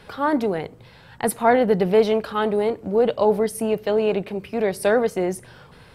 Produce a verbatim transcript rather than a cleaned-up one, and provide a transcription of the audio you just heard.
Conduent. As part of the division, Conduent would oversee affiliated computer services